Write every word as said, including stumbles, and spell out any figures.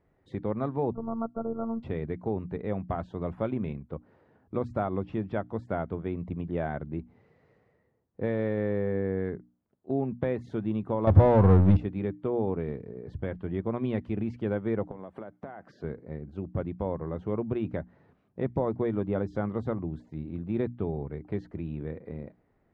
Si torna al voto, ma Mattarella non cede, Conte è a un passo dal fallimento, lo stallo ci è già costato venti miliardi. Eh, un pezzo di Nicola Porro, il vice direttore, esperto di economia, chi rischia davvero con la flat tax, eh, zuppa di Porro, la sua rubrica, e poi quello di Alessandro Sallusti, il direttore, che scrive... Eh,